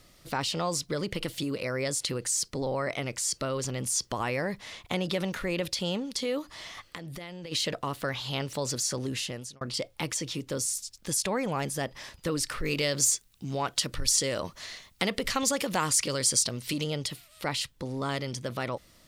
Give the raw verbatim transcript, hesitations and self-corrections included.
Professionals really pick a few areas to explore and expose and inspire any given creative team to, and then they should offer handfuls of solutions in order to execute those the storylines that those creatives want to pursue. And it becomes like a vascular system, feeding into fresh blood into the vital